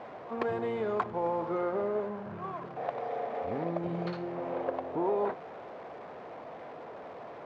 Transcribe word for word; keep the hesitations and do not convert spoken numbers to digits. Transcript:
Many a poor girl in